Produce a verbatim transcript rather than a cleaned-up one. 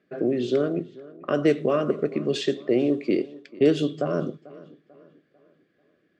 o exame adequado para que você tenha o quê? Resultado.